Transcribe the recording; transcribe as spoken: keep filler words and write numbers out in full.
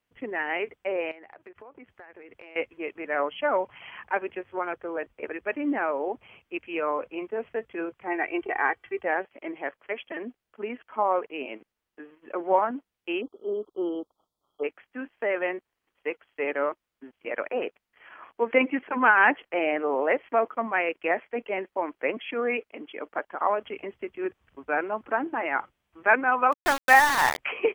tonight. And before we start with, uh, with our show, I would just wanted to let everybody know, if you're interested to kind of interact with us and have questions, please call in one eight eight eight, six two seven, six zero zero eight. Well, thank you so much, and let's welcome my guest again from Feng Shui and Geopathology Institute, Werner Brandmeier. Werner, welcome back.